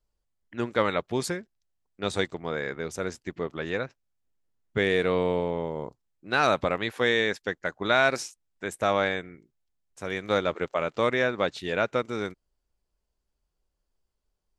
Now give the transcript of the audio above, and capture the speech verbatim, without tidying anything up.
Nunca me la puse. No soy como de, de usar ese tipo de playeras. Pero nada, para mí fue espectacular. S- Estaba en, saliendo de la preparatoria, el bachillerato antes de